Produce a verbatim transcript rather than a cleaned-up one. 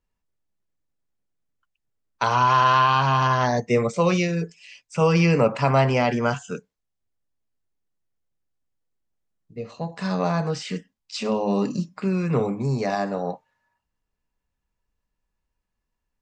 あー、でもそういう、そういうのたまにあります。で、他は、あの、出張行くのに、あの、